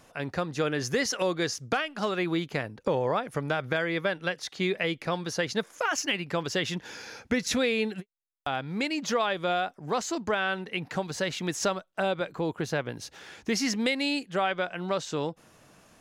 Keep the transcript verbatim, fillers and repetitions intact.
And come join us this August bank holiday weekend. All right, from that very event, let's cue a conversation, a fascinating conversation between uh, Mini driver Russell Brand in conversation with some Urbit called Chris Evans. This is Mini driver and Russell